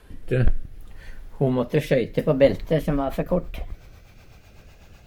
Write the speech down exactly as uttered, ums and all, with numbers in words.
Du. Hon måtte skøyte på beltet som var for kort.